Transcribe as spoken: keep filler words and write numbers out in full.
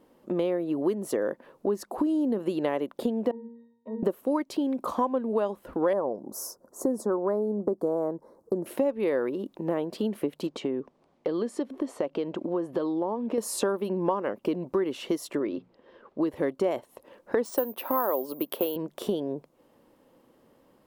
Mary Windsor was Queen of the United Kingdom and the fourteen Commonwealth realms since her reign began in February nineteen fifty-two. Elizabeth the Second was the longest-serving monarch in British history. With her death, her son Charles became king.